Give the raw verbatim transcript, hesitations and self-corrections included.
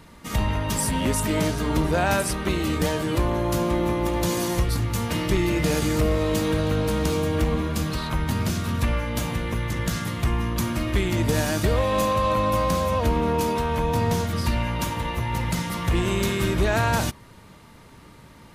Si es que dudas, pide a Dios, pide a Dios, pide a Dios, pide a